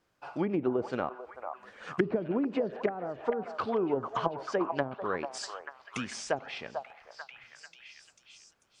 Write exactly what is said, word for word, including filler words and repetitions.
we need to listen up. Because we just got our first clue of how Satan operates. Deception.